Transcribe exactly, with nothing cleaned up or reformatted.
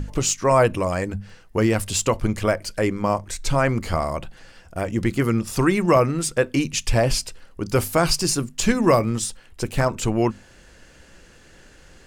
For Stride Line, where you have to stop and collect a marked time card. Uh, you'll be given three runs at each test, with the fastest of two runs to count toward